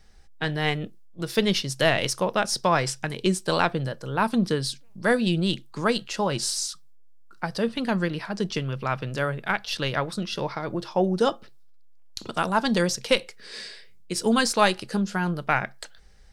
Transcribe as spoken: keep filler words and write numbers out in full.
And then the finish is there. It's got that spice, and it is the lavender. The lavender's very unique, great choice. I don't think I've really had a gin with lavender. Actually, I wasn't sure how it would hold up, but that lavender is a kick. It's almost like it comes around the back.